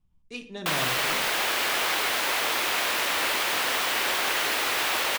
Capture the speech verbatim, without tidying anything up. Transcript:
Eaten and